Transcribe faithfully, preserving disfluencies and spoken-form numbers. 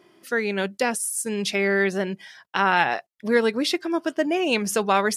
for, you know, desks and chairs. And uh, we were like, we should come up with a name. So while we're